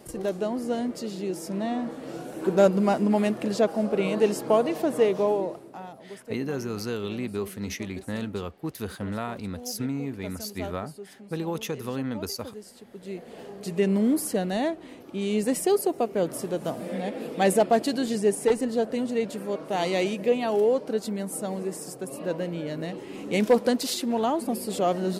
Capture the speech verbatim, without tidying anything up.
Cidadãos antes disso, né? No momento que eles já compreendem, eles podem fazer igual... הידע הזה עוזר לי באופן אישי להתנהל ברכות וחמלה עם עצמי ועם הסביבה, ולראות שהדברים הם בסך. de denúncia, né? E exercer o seu papel de cidadão, né? Mas a partir dos dezesseis ele já tem o direito de votar e aí ganha outra dimensão o exercício da cidadania, né? E é importante estimular os nossos jovens